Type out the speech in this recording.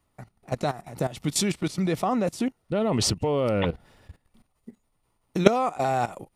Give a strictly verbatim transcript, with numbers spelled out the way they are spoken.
Attends, attends, je peux-tu, je peux-tu me défendre là-dessus? Non, non, mais c'est pas... Euh... Là, euh,